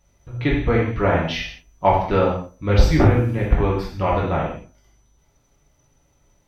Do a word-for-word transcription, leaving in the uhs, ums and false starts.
Kilbane branch of the Merseyrail network's Northern Line.